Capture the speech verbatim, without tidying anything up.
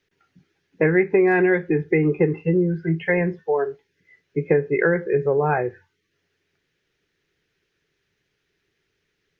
Everything on earth is being continuously transformed because the earth is alive.